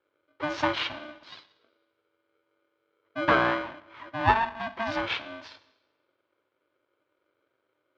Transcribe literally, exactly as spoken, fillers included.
Possessions. Buy worldly possessions.